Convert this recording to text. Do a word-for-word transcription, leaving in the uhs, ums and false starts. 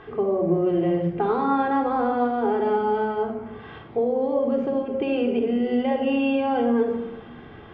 खो गुलस्तान हमारा, खूबसूरती दिल लगी और हंस